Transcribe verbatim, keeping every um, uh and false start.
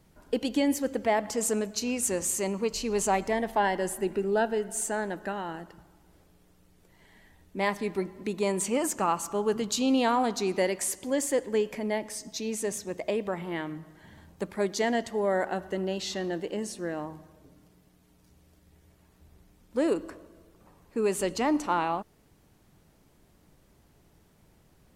It begins with the baptism of Jesus, in which he was identified as the beloved Son of God. Matthew be- begins his gospel with a genealogy that explicitly connects Jesus with Abraham, the progenitor of the nation of Israel. Luke, who is a Gentile,